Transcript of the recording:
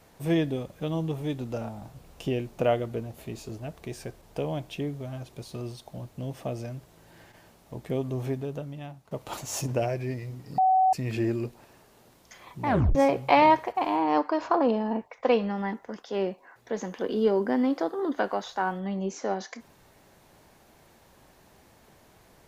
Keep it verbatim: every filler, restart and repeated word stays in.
Duvido, eu não duvido da, que ele traga benefícios, né? Porque isso é tão antigo, né? As pessoas continuam fazendo. O que eu duvido é da minha capacidade em sigilo. É, é, é, é o que eu falei, é que treino, né? Porque, por exemplo, yoga nem todo mundo vai gostar no início, eu acho que